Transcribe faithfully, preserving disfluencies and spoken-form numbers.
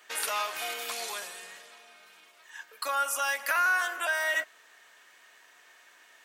Cause I can't wait.